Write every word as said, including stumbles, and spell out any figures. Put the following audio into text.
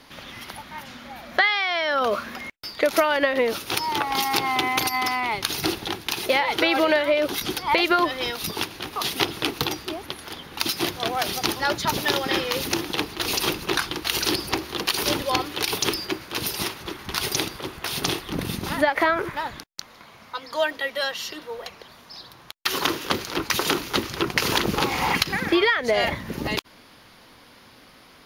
Fail! You'll probably know who. Yes. Yeah, Beeble know who. Yes. Beeble. Know who. Yeah. Alright, now tap no one at you. Good one. Does that count? No. I'm going to do a super whip. Did you land it?